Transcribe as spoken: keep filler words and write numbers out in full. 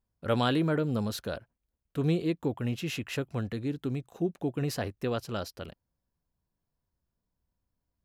Ramali madam नमस्कार, तुमी एक कोंकणीची शिक्षक म्हणटकीर तुमी खूब कोंकणी साहित्य वाचलां आसतलें.